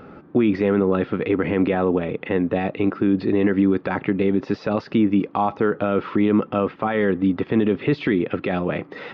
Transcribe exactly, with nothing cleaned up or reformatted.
we examine the life of Abraham Galloway, and that includes an interview with Doctor David Cieślski, the author of Freedom of Fire, the definitive history of Galloway.